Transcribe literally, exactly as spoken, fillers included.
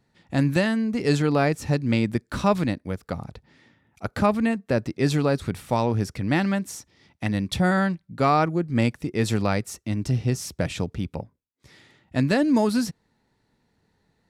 And then the Israelites had made the covenant with God, a covenant that the Israelites would follow his commandments, and in turn, God would make the Israelites into his special people. And then Moses